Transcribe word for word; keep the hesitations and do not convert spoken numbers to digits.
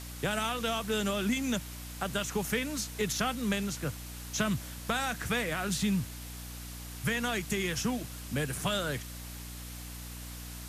Jeg har aldrig oplevet noget lignende, at der skulle findes et sådan menneske, som bare kvæg alle sine venner i D S U, Mette Frederiksen,